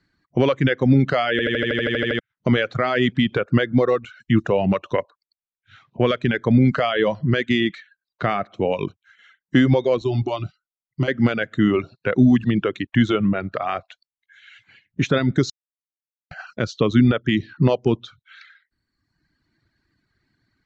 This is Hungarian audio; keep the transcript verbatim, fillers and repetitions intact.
Ha valakinek a munkája, amelyet ráépített, megmarad, jutalmat kap. Ha valakinek a munkája megég, kárt vall. Ő maga azonban megmenekül, de úgy, mint aki tüzön ment át. Istenem, köszönöm ezt az ünnepi napot,